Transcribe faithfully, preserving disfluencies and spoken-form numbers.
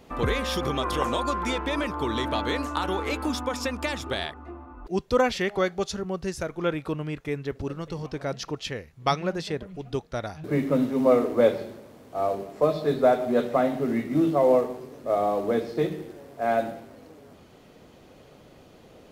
পরে শুধুমাত্র নগদ দিয়ে পেমেন্ট করলেই পাবেন আরো একুশ পার্সেন্ট ক্যাশব্যাক। উত্তরাশে কয়েক বছরের মধ্যে সার্কুলার ইকোনমির কেন্দ্রে পরিণত হতে কাজ করছে বাংলাদেশের উদ্যোক্তারা। Consumer West first is that we are trying to reduce hour wastage and